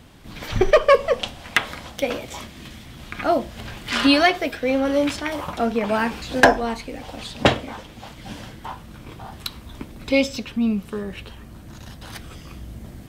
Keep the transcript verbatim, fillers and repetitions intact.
Dang it. Oh, do you like the cream on the inside? Okay, well actually, we'll ask you that question later. Taste the cream first.